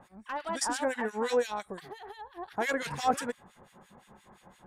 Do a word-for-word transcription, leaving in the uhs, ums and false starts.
I went this is going to be really awkward. I gotta go talk to the...